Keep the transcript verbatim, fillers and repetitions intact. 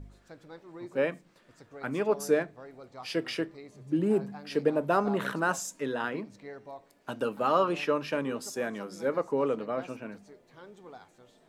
אוקיי? אני רוצה שכשבליד, כשבן אדם נכנס אליי, הדבר הראשון שאני עושה, אני עוזב הכל, הדבר הראשון שאני עושה,